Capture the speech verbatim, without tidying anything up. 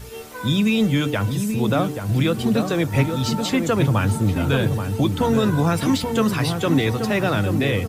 이 위인 뉴욕 양키스보다 무려 팀 득점이 백이십칠 점이 더 많습니다. 네. 보통은 뭐 한 삼십 점, 사십 점 내에서 차이가 나는데